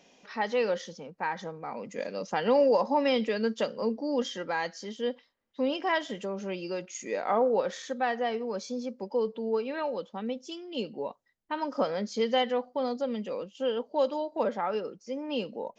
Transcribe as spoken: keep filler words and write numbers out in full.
怕这个事情发生吧。我觉得，反正我后面觉得整个故事吧，其实从一开始就是一个局，而我失败在于我信息不够多，因为我从来没经历过。他们可能其实在这混了这么久，是或多或少有经历过。